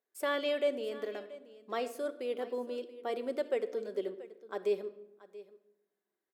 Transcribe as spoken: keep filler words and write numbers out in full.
സാലെയുടെ നിയന്ത്രണം മൈസൂർ പീഠഭൂമിയിൽ പരിമിതപ്പെടുത്തുന്നതിലും അദ്ദേഹം അദ്ദേഹം